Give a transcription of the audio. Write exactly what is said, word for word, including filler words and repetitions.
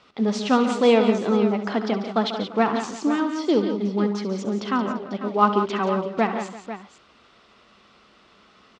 And the strong slayer of his own that cut down flesh with brass smiled too and went to his own tower, like a walking tower of brass.